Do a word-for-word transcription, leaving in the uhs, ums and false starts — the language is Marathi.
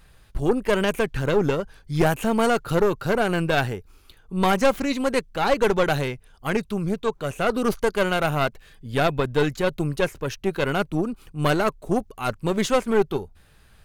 फोन करण्याचं ठरवलं याचा मला खरोखर आनंद आहे. माझ्या फ्रीजमध्ये काय गडबड आहे आणि तुम्ही तो कसा दुरुस्त करणार आहात याबद्दलच्या तुमच्या स्पष्टीकरणातून मला खूप आत्मविश्वास मिळतो.